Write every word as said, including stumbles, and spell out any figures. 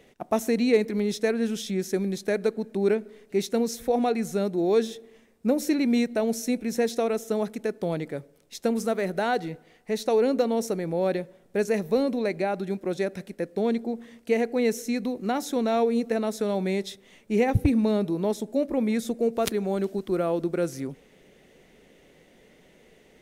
A parceria entre o Ministério da Justiça e o Ministério da Cultura, que estamos formalizando hoje, não se limita a uma simples restauração arquitetônica. Estamos, na verdade, restaurando a nossa memória, preservando o legado de um projeto arquitetônico que é reconhecido nacional e internacionalmente e reafirmando nosso compromisso com o patrimônio cultural do Brasil.